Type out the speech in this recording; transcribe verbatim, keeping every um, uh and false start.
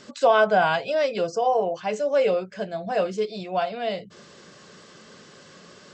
抓的啊，因为有时候还是会有可能会有一些意外，因为